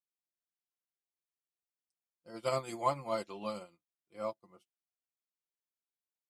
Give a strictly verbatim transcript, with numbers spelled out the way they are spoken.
There is only one way to learn: The Alchemist.